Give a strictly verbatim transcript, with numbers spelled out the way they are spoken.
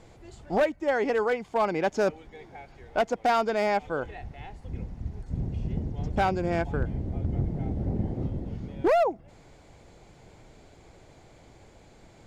Right there, he hit it right in front of me. That's a that's a pound and a halfer. It's a pound and a halfer. Woo!